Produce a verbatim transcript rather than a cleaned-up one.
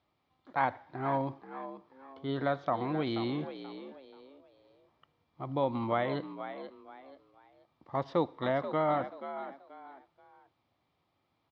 ตัดเอาทีละสองหวีมาบ่มไว้พอสุกแล้วก็